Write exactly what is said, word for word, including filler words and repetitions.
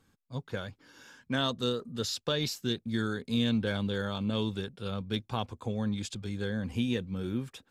Okay. Now, the the space that you're in down there, I know that uh, Big Papa Corn used to be there, and he had moved.